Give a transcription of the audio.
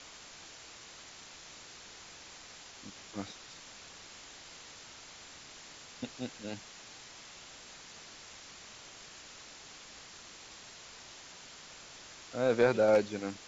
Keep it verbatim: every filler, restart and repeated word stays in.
Nossa. Hum, hum, hum. É verdade, né.